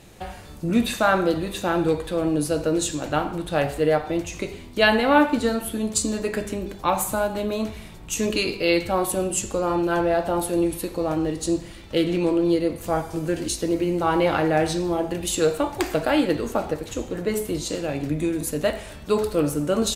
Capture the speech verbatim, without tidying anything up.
Lütfen ve lütfen doktorunuza danışmadan bu tarifleri yapmayın. Çünkü ya ne var ki canım suyun içinde de katayım asla demeyin. Çünkü e, tansiyonu düşük olanlar veya tansiyonu yüksek olanlar için e, limonun yeri farklıdır. İşte ne bileyim naneye alerjim vardır bir şey olur falan. Mutlaka yine de ufak tefek çok böyle besleyici şeyler gibi görünse de doktorunuza danışmayın.